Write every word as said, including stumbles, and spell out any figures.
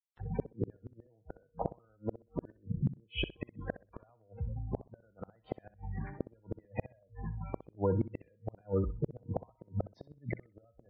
What he did when I was blocking, but as soon as he goes up and